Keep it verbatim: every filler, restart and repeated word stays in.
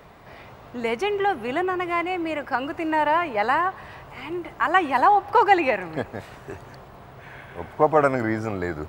లెజెండ్లో villain అనగానే మీరు కంగు తిన్నారా ఎలా అండ్ అలా ఎలా ఒప్పుకోగలిగారు? ఒప్పుకోపడానికి రీజన్ లేదు.